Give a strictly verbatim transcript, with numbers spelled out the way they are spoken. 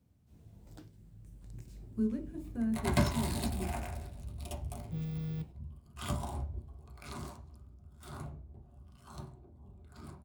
We would prefer to check.